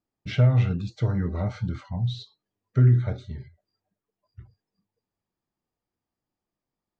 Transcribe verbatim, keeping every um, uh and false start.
Une charge d'historiographe de France, peu lucrative.